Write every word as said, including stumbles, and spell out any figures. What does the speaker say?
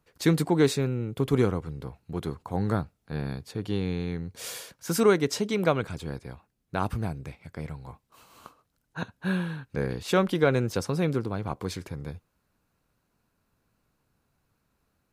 지금 듣고 계신 도토리 여러분도 모두 건강, 예, 책임, 스스로에게 책임감을 가져야 돼요. 나 아프면 안 돼. 약간 이런 거. 네, 시험 기간에는 진짜 선생님들도 많이 바쁘실 텐데.